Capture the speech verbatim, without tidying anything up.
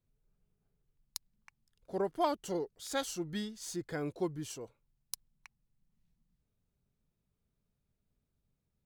Koropɔɔto sɛso bi si kanko bi so.